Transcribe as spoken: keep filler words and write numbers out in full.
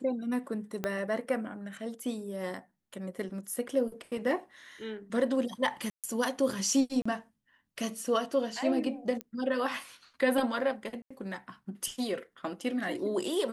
فاكرة ان انا كنت ب- بركب مع ابن خالتي، آه، كانت الموتوسيكل وكده. امم. برضو لا لا، كانت سواقته غشيمة. كانت سواقته غشيمة ايوه. جدا مرة واحدة. كذا مرة بجد كنا هنطير هنطير من عليه. وايه